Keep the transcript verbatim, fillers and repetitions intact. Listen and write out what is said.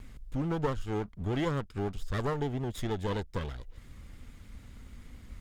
Purnadas road, Gariahat road, southern Avenue ছিল জলের তলায়।